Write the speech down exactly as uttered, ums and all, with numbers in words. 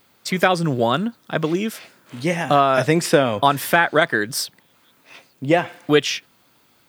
two thousand one, I believe. Yeah, uh, I think so. On Fat Records. Yeah. Which